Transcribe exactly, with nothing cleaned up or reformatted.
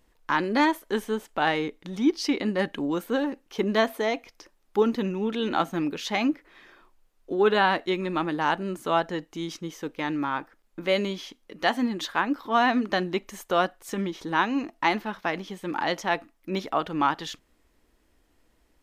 Anders ist es bei Lychee in der Dose, Kindersekt, bunte Nudeln aus einem Geschenk oder irgendeine Marmeladensorte, die ich nicht so gern mag. Wenn ich das in den Schrank räume, dann liegt es dort ziemlich lang, einfach weil ich es im Alltag nicht automatisch